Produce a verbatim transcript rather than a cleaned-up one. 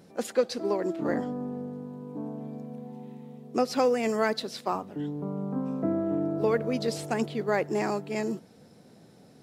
Let's go to the Lord in prayer. Most holy and righteous Father, Lord, we just thank you right now again